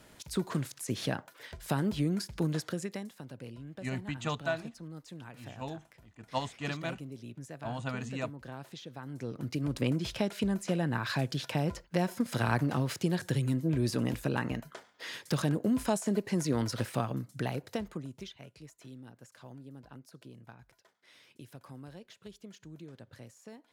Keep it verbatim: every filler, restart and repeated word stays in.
Zukunftssicher, fand jüngst Bundespräsident Van der Bellen bei seiner Ansprache zum Nationalfeiertag. Die steigende Lebenserwartung, der demografische Wandel und die Notwendigkeit finanzieller Nachhaltigkeit werfen Fragen auf, die nach dringenden Lösungen verlangen. Doch eine umfassende Pensionsreform bleibt ein politisch heikles Thema, das kaum jemand anzugehen wagt. Eva Komarek spricht im Studio der Presse